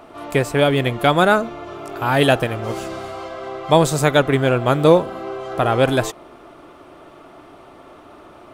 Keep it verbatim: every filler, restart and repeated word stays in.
que se vea bien en cámara. Ahí la tenemos. Vamos a sacar primero el mando para verla.